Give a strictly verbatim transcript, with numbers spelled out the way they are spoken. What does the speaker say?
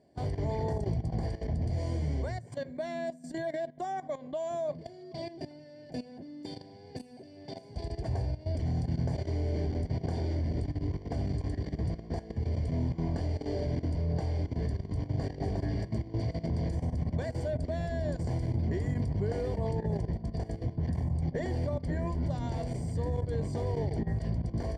Ese mes sigue tocando. Ese mes impero. In computer sowieso.